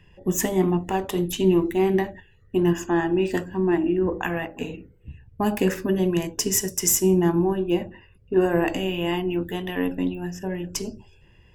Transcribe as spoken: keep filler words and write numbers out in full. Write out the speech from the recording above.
Kusanya mapato nchini Uganda inafahamika kama U R A. Mwaka elfu moja mia tisa tisini na moja U R A, yaani Uganda Revenue Authority,